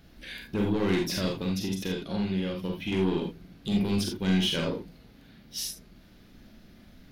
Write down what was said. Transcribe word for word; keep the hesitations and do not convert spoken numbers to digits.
The war itself consisted only of a few inconsequential